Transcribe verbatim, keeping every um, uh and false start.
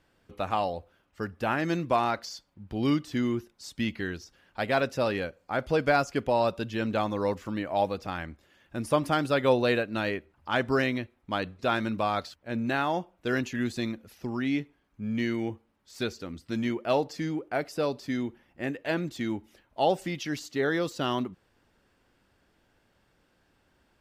the Howl for Diamondbox Bluetooth speakers. I got to tell you, I play basketball at the gym down the road from me all the time. And sometimes I go late at night. I bring my Diamondbox, and now they're introducing three new systems. The new L two, X L two, and M two all feature stereo sound.